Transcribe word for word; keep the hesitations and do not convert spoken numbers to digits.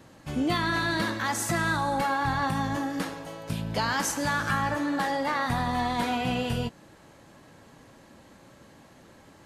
Nga asawa kasla armalay